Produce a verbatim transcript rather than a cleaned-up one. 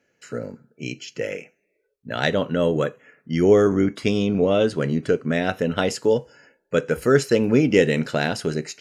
room each day. Now, I don't know what your routine was when you took math in high school, but the first thing we did in class was exchange